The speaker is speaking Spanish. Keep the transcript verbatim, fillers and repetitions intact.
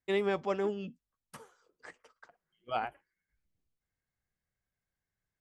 y me pone un...